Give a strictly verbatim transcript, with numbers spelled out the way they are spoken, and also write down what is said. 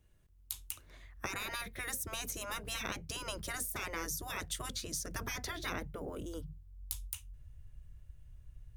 A ranar Kirsimeti, mabiya addinin Kirista na zuwa coci su gabatar da addu'o'i.